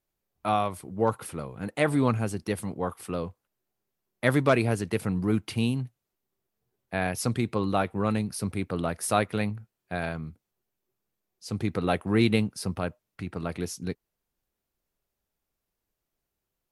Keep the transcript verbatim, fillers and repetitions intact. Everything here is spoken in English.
of workflow, and everyone has a different workflow. Everybody has a different routine. Uh, some people like running, some people like cycling, um, some people like reading, some people like listening.